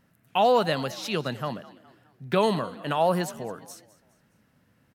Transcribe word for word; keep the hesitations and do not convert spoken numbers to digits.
all of them with shield and helmet, Gomer and all his hordes.